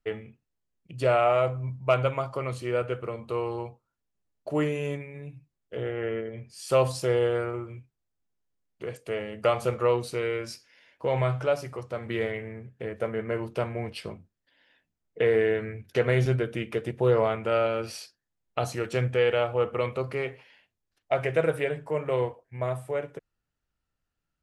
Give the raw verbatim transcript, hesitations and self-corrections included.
Em, ya bandas más conocidas de pronto Queen, eh, Soft Cell, este, Guns N' Roses, como más clásicos también, eh, también me gustan mucho. Em, ¿qué me dices de ti? ¿Qué tipo de bandas así ochenteras o de pronto qué, a qué te refieres con lo más fuerte?